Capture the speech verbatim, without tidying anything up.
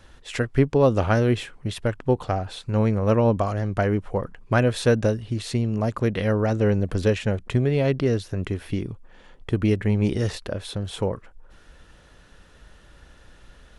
Strict people of the highly respectable class, knowing a little about him by report, might have said that he seemed likely to err rather in the possession of too many ideas than too few, to be a dreamy ist of some sort.